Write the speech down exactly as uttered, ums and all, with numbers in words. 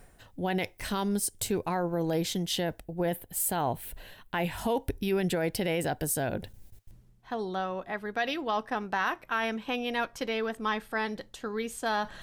when it comes to our relationship with self. I hope you enjoyed today's episode. Hello, everybody. Welcome back. I am hanging out today with my friend Teresa